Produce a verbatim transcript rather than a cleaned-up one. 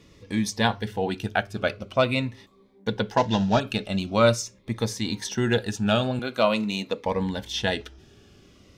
oozed out before we could activate the plugin, but the problem won't get any worse because the extruder is no longer going near the bottom left shape.